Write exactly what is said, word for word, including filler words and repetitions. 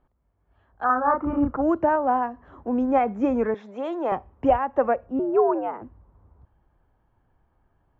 Она перепутала. У меня день рождения пятого июня.